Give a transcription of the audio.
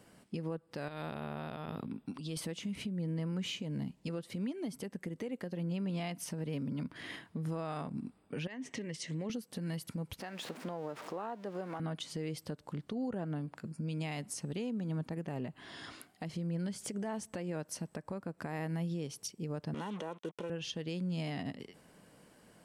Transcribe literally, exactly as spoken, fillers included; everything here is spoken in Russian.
И вот э, есть очень феминные мужчины. И вот феминность – это критерий, который не меняется со временем. В женственность, в мужественность мы постоянно что-то новое вкладываем, оно очень зависит от культуры, оно как бы меняется со временем и так далее. А феминность всегда остается такой, какая она есть. И вот она, да, про расширение